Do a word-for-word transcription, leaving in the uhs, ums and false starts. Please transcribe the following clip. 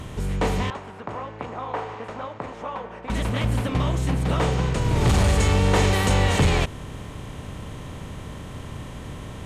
This house is a broken home, there's no control. He just lets his emotions go.